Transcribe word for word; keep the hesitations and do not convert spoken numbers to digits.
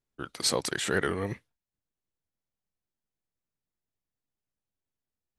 The Celtics traded him.